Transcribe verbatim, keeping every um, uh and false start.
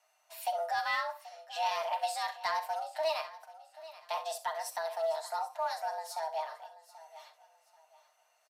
Fingoval, že je revizor telefonních linek. Každý spadl z telefonního sloupu a zlomil se obě nohy.